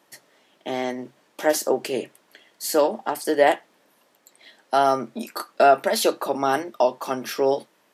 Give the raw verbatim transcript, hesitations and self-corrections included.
and press OK. So after that, um, you, uh, press your command or control